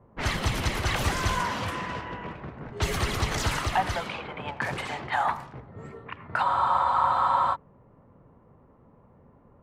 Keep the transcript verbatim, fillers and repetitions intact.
I've located the encrypted intel. Call.